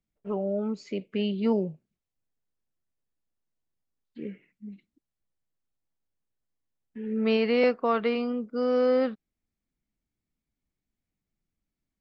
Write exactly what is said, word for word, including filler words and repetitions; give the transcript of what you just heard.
ROM CPU. मेरे according